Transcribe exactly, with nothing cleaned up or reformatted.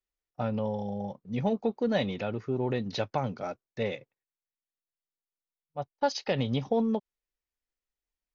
あの、日本国内にラルフ・ローレンジャパンがあって、まあ確かに日本の、